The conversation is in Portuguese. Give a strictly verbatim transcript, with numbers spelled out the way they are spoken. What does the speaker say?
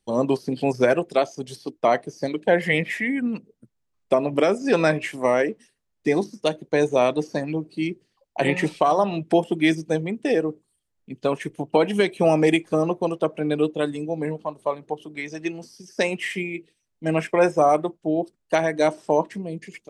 Falando assim com zero traço de sotaque, sendo que a gente tá no Brasil, né? A gente vai ter um sotaque pesado, sendo que a gente fala um português o tempo inteiro. Então, tipo, pode ver que um americano, quando tá aprendendo outra língua, ou mesmo quando fala em português, ele não se sente menosprezado por carregar fortemente